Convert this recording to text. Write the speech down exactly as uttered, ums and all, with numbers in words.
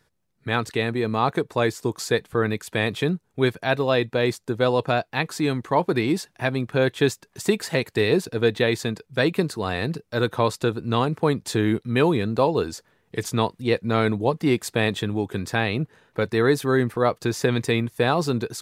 Mount Gambier Marketplace looks set for an expansion, with Adelaide-based developer Axiom Properties having purchased six hectares of adjacent vacant land at a cost of nine point two million dollars. It's not yet known what the expansion will contain, but there is room for up to seventeen thousand